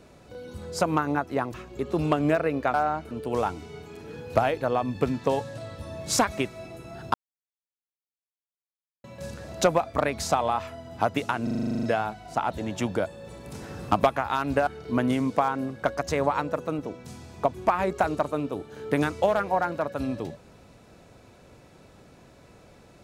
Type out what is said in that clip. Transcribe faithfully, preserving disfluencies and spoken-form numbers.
Semangat yang itu mengeringkan tulang, baik dalam bentuk sakit. Coba periksalah hati Anda saat ini juga. Apakah Anda menyimpan kekecewaan tertentu, kepahitan tertentu dengan orang-orang tertentu?